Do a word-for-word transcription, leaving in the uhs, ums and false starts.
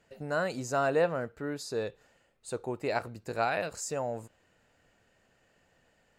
Maintenant, ils enlèvent un peu ce, ce côté arbitraire, si on veut.